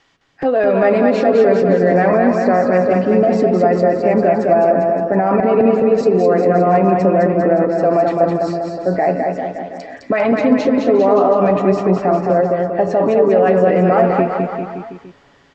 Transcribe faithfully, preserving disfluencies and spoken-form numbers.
Hello, my name is Shelby Rosenberger, and I want to start by thanking my supervisor, Tam Gutzweiler, for nominating me for this award and allowing me to learn and grow so much from her guidance. My internship at the Walla Elementary School counselor has helped me to realize that in my